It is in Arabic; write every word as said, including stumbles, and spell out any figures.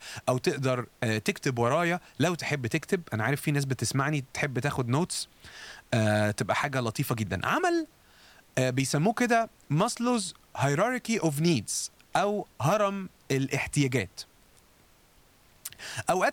او تقدر تكتب ورايا لو تحب تكتب. انا عارف في ناس بتسمعني تحب تاخد نوتس، تبقى حاجة لطيفة جدا. عمل بيسموه كده ماسلوز هيراركي اوف نيدز او هرم الاحتياجات. اوقات